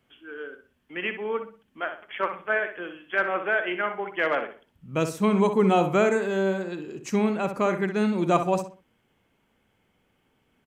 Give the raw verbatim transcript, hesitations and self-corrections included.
منی بود شانزده جنازه اینام بود گوره بس هون وکو نافبر چون افکار کردن و دخواست